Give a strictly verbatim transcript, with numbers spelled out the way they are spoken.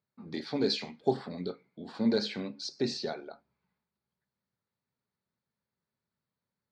Des fondations profondes ou fondations spéciales.